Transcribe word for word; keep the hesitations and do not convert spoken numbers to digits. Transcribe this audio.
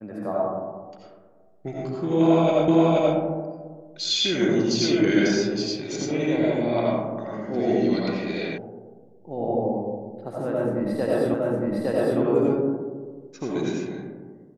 なんですか？僕は、週日曜日が休みして、それ以外は、あの、土曜日までで、おおー、さすがですね。じゃあ収録、じゃあ収録。そうですね。